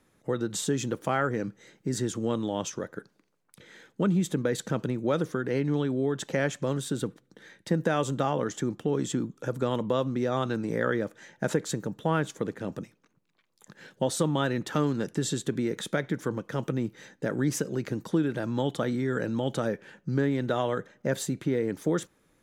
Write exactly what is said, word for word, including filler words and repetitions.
or the decision to fire him is his one-loss record. One Houston-based company, Weatherford, annually awards cash bonuses of ten thousand dollars to employees who have gone above and beyond in the area of ethics and compliance for the company. While some might intone that this is to be expected from a company that recently concluded a multi-year and multi-million dollar F C P A enforcement